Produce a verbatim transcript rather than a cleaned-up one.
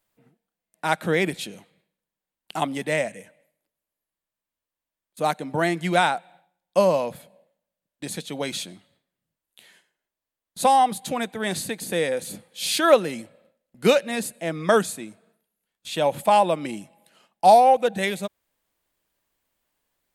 I created you. I'm your daddy. So I can bring you out of this situation. Psalms twenty-three and six says, surely goodness and mercy shall follow me all the days of